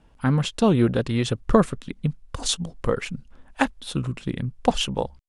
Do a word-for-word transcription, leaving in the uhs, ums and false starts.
I must tell you that he is a perfectly impossible person. Absolutely impossible.